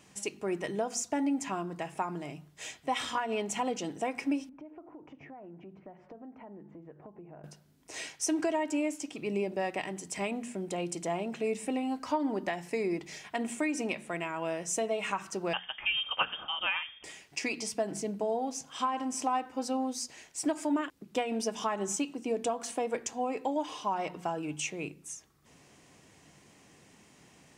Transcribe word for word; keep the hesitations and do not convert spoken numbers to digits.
breed that loves spending time with their family. They're highly intelligent, though can be difficult to train due to their stubborn tendencies at puppyhood. Some good ideas to keep your Leonberger entertained from day to day include filling a Kong with their food and freezing it for an hour so they have to work. Treat dispensing balls, hide and slide puzzles, snuffle mat, games of hide and seek with your dog's favourite toy, or high valued treats.